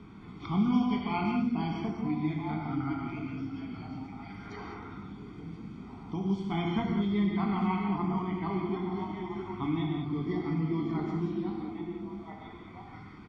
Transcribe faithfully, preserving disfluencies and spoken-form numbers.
हम लोगों के पास पैंसठ मिलियन टन अनाज है, तो उस पैंसठ मिलियन टन अनाज को हम लोगों ने क्या उपयोग किया? हमने अंत्योदय अन्न योजना शुरू किया।